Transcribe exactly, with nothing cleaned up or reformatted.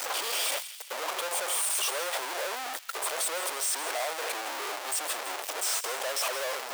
ممكن توفر شويه حلوين قوي وفي نفس الوقت بس يبقى عندك البي سي في البيت. بس لو انت عايز حاجه اقرب